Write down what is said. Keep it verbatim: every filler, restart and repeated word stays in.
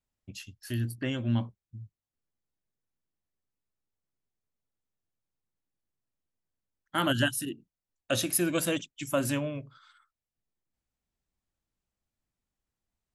Você já tem alguma. Ah, mas já se. Achei que vocês gostariam tipo, de fazer um.